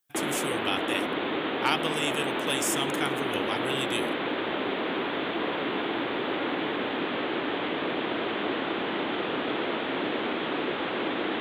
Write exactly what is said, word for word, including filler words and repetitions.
too sure about that. I believe it'll play some kind of a role. I really do.